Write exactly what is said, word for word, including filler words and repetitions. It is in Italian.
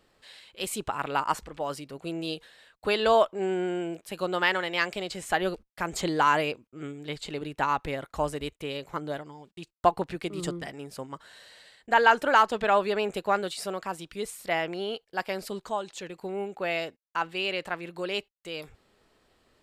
e si parla a sproposito, quindi quello mh, secondo me non è neanche necessario cancellare mh, le celebrità per cose dette quando erano di poco più che diciottenni, mm. insomma. Dall'altro lato però ovviamente quando ci sono casi più estremi la cancel culture, comunque avere tra virgolette